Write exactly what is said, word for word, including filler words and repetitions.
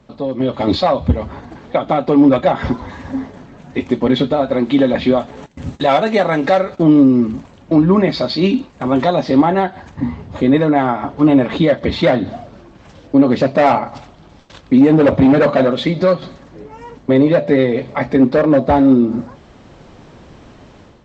Todos medio cansados, pero claro, estaba todo el mundo acá. Este, por eso estaba tranquila la ciudad. La verdad que arrancar un, un lunes así, arrancar la semana, genera una, una energía especial. Uno que ya está pidiendo los primeros calorcitos, venir a este, a este entorno tan,